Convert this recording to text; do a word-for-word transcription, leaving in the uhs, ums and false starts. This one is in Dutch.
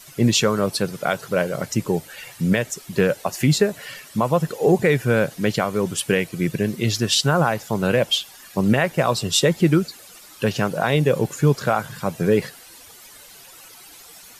In de show notes zetten we het uitgebreide artikel met de adviezen. Maar wat ik ook even met jou wil bespreken, Wiebren, is de snelheid van de reps. Want merk je als je een setje doet, dat je aan het einde ook veel trager gaat bewegen?